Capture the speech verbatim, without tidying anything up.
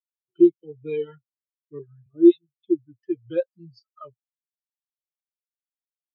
people there were related to the Tibetans of